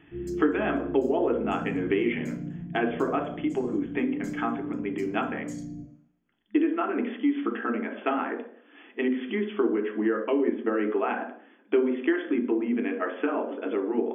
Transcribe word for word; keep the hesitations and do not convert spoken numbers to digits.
For them, the wall is not an invasion. As for us people who think and consequently do nothing, it is not an excuse for turning aside, an excuse for which we are always very glad, though we scarcely believe in it ourselves as a rule.